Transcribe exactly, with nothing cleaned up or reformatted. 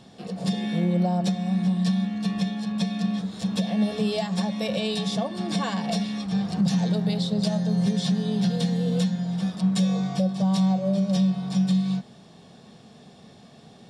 浪漫，在美丽还被伤害，ভালোবেসে যত খুশি করতে পারো।